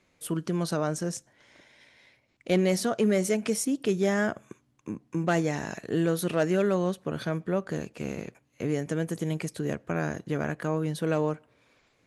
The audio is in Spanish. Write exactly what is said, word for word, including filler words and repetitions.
últimos avances en eso y me decían que sí, que ya, vaya, los radiólogos, por ejemplo, que, que evidentemente tienen que estudiar para llevar a cabo bien su labor,